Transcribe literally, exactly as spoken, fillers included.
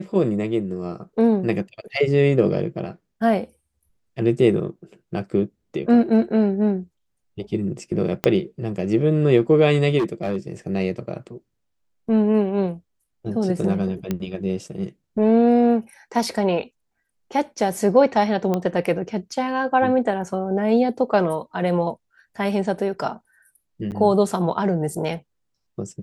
方に投げるのは、うん。なんか体重移動があるから、はい。ある程度楽っていうか、うんうんうんうん。できるんですけど、やっぱりなんか自分の横側に投げるとかあるじゃないですか、内野とかだと。うんうんうん。そうちょっとなかですね。なか苦手でしたね。うーん。確かに、キャッチャーすごい大変だと思ってたけど、キャッチャー側からうん。見たら、その内野とかのあれも大変さというか、うん。高度差もあるんですね。そうです